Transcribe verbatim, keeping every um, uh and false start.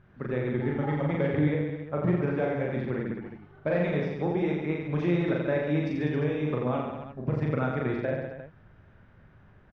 बढ़ जाएगी, फिर मम्मी मम्मी बैठी हुई है और फिर घर जाके करनी पड़ेगी। पर एनीवेज वो भी एक, एक मुझे लगता है कि ये चीजें जो है ये भगवान ऊपर से बना के भेजता है।